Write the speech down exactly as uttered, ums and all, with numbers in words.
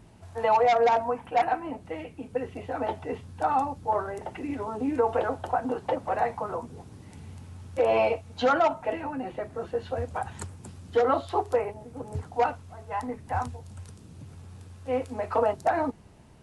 Le voy a hablar muy claramente y precisamente he estado por escribir un libro, pero cuando esté fuera de Colombia. Eh, yo no creo en ese proceso de paz. Yo lo supe en dos mil cuatro allá en el campo. Eh, me comentaron